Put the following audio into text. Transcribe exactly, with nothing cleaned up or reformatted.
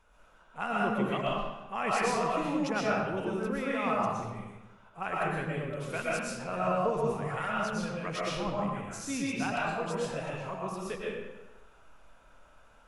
And looking up, I saw a huge animal within three yards of me. I could make no defense and held out both my hands when it rushed upon me and seized that on which the hedgehog was a zip.